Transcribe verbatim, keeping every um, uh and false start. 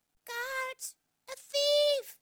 Guards! A thief!